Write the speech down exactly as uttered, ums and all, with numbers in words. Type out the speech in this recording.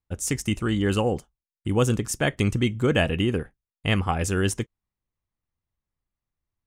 at sixty-three years old. He wasn't expecting to be good at it either. Amhiser is the